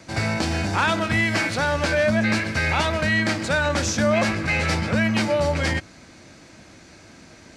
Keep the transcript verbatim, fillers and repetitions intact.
I'm leaving town, baby. I'm leaving town to show.